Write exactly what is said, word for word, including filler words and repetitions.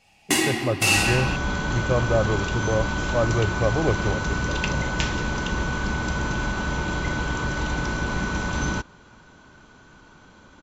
قسمت دیگه میتونم در رابطه با آلبرت کامو با شما صحبت کنم.